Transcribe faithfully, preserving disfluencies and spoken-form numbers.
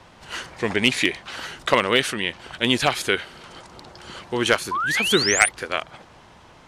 from beneath you, coming away from you, and you'd have to, what would you have to do? You'd have to react to that.